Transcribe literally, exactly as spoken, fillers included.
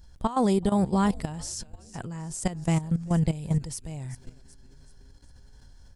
"Polly don't like us," at last said Van one day in despair.